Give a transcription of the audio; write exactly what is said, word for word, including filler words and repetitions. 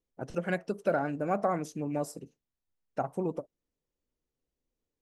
هتروح هناك تفطر عند مطعم اسمه المصري بتاع فول وطعمية.